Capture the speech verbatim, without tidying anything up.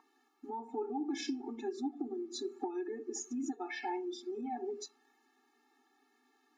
Morphologischen Untersuchungen zufolge ist diese wahrscheinlich näher mit